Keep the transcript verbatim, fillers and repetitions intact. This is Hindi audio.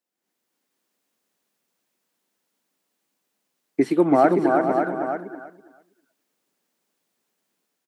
किसी को मार मार मार